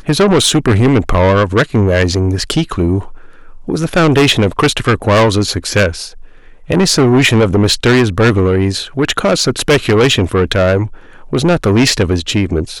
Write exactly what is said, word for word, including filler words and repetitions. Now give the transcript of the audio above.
His almost superhuman power of recognizing this key clue was the foundation of Christopher Quarles' success, and his solution of the mysterious burglaries, which caused such speculation for a time, was not the least of his achievements.